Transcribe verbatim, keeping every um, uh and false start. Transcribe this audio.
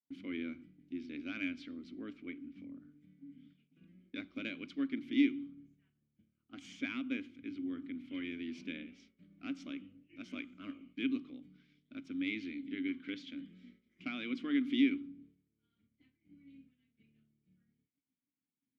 for you these days? That answer was worth waiting for. Yeah, Claudette, what's working for you? A Sabbath is working for you these days. That's like, that's like, I don't know, biblical. That's amazing. You're a good Christian. Kylie, what's working for you?